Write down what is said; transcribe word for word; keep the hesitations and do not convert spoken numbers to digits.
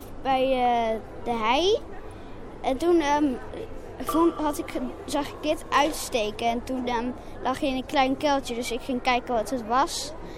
bij uh, de hei. En toen, um, toen had ik, zag ik dit uitsteken. En toen um, lag hij in een klein kuiltje. Dus ik ging kijken wat het was.